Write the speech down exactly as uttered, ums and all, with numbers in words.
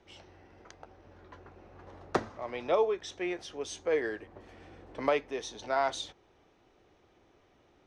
I mean, no expense was spared to make this as nice